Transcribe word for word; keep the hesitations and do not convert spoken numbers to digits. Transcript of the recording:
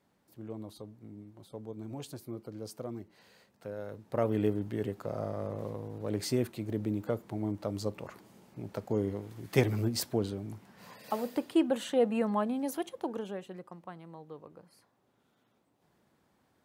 миллионов свободной мощности, но это для страны. Это правый и левый берег, а в Алексеевке и Гребенниках, по-моему, там затор. Ну, такой термин используемый. А вот такие большие объемы, они не звучат угрожающе для компании «Молдова Газ»?